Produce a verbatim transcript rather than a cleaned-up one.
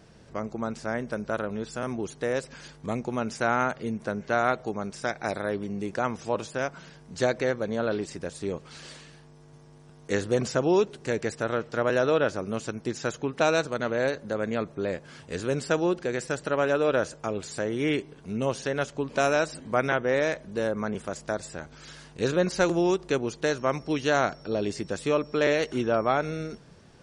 Van començar a intentar reunir-se amb vostès, van començar a intentar començar a reivindicar amb força, ja que venia la licitació. És ben sabut que aquestes treballadores, al no sentir-se escoltades, van haver de venir al ple. És ben sabut que aquestes treballadores, al seguir no sent escoltades, van haver de manifestar-se. És ben sabut que vostès van pujar la licitació al ple i davant